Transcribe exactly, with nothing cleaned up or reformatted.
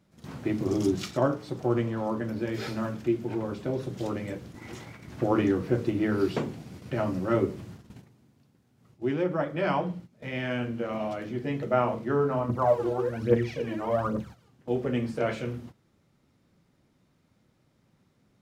People who start supporting your organization aren't people who are still supporting it forty or fifty years down the road. We live right now, and uh, as you think about your nonprofit organization in our opening session,